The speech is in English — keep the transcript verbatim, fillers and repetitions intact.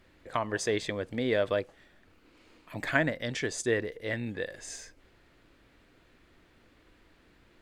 conversation with me of like, I'm kind of interested in this.